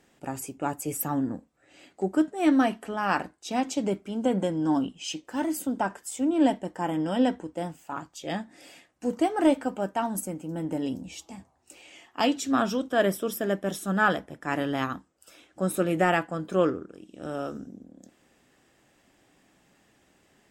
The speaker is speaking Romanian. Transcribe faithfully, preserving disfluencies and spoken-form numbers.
vrea situație sau nu. Cu cât nu e mai clar ceea ce depinde de noi și care sunt acțiunile pe care noi le putem face, putem recăpăta un sentiment de liniște. Aici mă ajută resursele personale pe care le am, consolidarea controlului,